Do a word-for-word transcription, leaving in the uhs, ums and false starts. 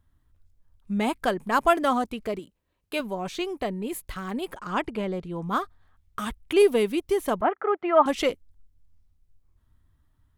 મેં કલ્પના પણ નહોતી કરી કે વોશિંગ્ટનની સ્થાનિક આર્ટ ગેલેરીઓમાં આટલી વૈવિધ્યસભર કૃતિઓ હશે.